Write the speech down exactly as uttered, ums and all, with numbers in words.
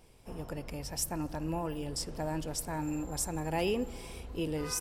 Jo crec que s'està notant molt i els ciutadans ho estan, ho estan agraint i les